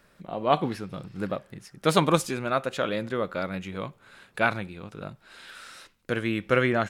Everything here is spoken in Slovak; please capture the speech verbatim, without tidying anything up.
Alebo ako by som to... Debatníci. To som proste, sme natáčali Andrewa Carnegieho. Carnegieho teda. Prvý, prvý náš